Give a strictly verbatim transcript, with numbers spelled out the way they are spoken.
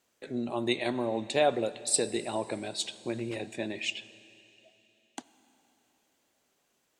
"Written on the emerald tablet," said the alchemist when he had finished.